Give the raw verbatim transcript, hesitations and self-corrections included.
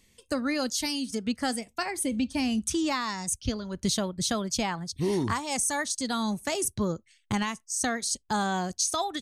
The Real changed it because at first it became T I's Killing with the Shoulder, the Shoulder Challenge. Ooh. I had searched it on Facebook and I searched uh, Shoulder,